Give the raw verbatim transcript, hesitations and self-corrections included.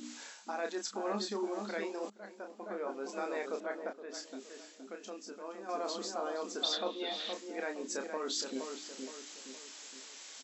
a radziecką Rosją i Ukrainą traktat pokojowy, znany jako traktat ryski, kończący wojnę oraz ustalający wschodnie granice Polski.